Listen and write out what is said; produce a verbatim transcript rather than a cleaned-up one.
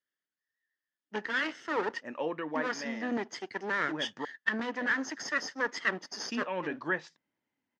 The guy thought an older white he was man a lunatic at large who had bro- and made an unsuccessful attempt to stop He owned him. a grist.